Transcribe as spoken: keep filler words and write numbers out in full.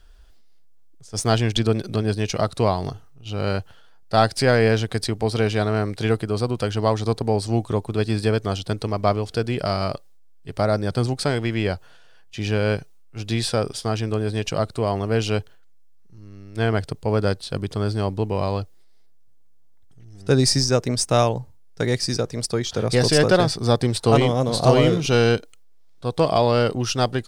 sa snažím vždy doniesť niečo aktuálne. Že tá akcia je, že keď si ju pozrieš, ja neviem, tri roky dozadu, takže wow, že toto bol zvuk roku dvetisícdevätnásť, že tento ma bavil vtedy a je parádny. A ten zvuk sa vyvíja. Čiže vždy sa snažím doniesť niečo aktuálne. Vieš, že neviem, jak to povedať, aby to neznelo blbo, ale vtedy si za tým stál. Tak jak si za tým stojíš teraz? Ja si aj teraz za tým stojím, áno, áno, stojím ale... že toto, ale už napríklad